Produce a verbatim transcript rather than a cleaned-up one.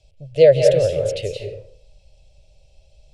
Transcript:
They're historians, too.